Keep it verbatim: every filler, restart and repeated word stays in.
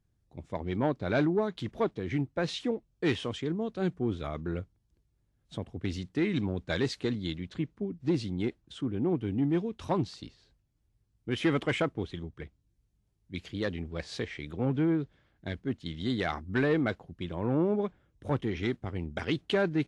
conformément à la loi qui protège une passion essentiellement imposable. Sans trop hésiter, il monta l'escalier du tripot désigné sous le nom de numéro trente-six. « Monsieur, votre chapeau, s'il vous plaît !» lui cria d'une voix sèche et grondeuse un petit vieillard blême accroupi dans l'ombre, protégé par une barricade et